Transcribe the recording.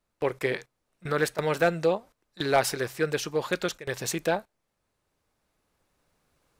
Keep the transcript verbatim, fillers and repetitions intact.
porque no le estamos dando la selección de subobjetos que necesita